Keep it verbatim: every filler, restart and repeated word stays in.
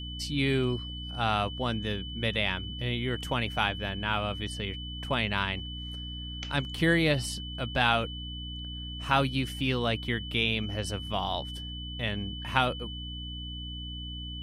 you uh, won the Mid-Am, and you were twenty-five then. Now, obviously, you're twenty-nine. I'm curious about how you feel like your game has evolved and how